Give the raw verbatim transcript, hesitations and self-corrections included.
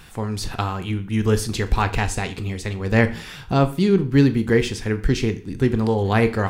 platforms uh, you, you listen to your podcast at. You can hear us anywhere there. Uh, if you would really be gracious, I'd appreciate leaving a little like or